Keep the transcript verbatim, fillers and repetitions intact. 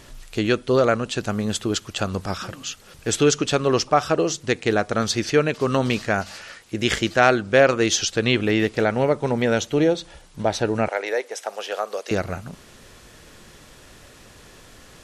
que yo toda la noche también estuve escuchando pájaros. Estuve escuchando los pájaros de que la transición económica y digital, verde y sostenible, y de que la nueva economía de Asturias va a ser una realidad y que estamos llegando a tierra, ¿no?